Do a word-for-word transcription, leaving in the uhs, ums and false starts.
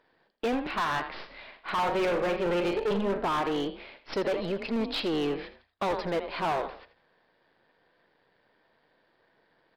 impacts how they are regulated in your body so that you can achieve ultimate health.